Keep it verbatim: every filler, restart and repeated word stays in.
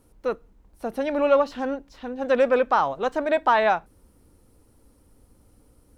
แต่แต่ฉันยังไม่รู้เลยว่าฉันฉันฉันจะได้ไปหรือเปล่าแล้วฉันไม่ได้ไปอ่ะ